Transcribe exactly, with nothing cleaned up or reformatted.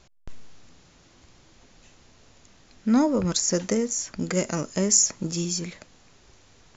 новый мерседес глс дизель